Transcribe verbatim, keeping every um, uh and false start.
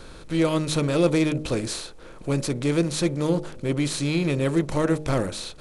beyond some elevated place, whence a given signal may be seen in every part of Paris,